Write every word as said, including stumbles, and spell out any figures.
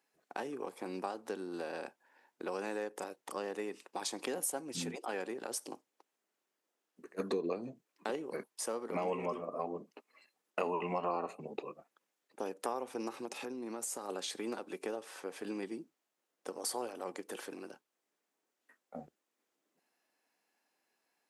ايوه كان بعد ال الاغنيه اللي هي بتاعت اه يا ليل، عشان كده سمت مم. شيرين اه يا ليل اصلا. بجد والله. ايوه بسبب انا اول الاغنيه دي. مرة اول اول مرة اعرف الموضوع ده. طيب تعرف ان احمد حلمي مثل على شيرين قبل كده في فيلم ليه؟ تبقى صايع لو جبت الفيلم ده.